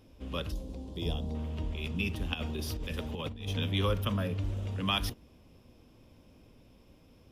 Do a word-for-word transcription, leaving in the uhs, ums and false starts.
but beyond. We need to have this better coordination. Have you heard from my remarks?